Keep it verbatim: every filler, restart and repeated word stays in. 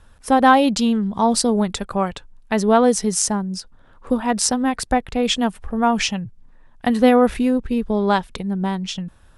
Sadaeddin also went to court, as well as his sons, who had some expectation of promotion, and there were few people left in the mansion.